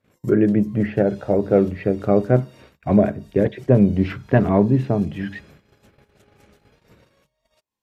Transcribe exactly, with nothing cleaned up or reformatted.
Böyle bir düşer kalkar düşer kalkar. Ama gerçekten düşükten aldıysan düşük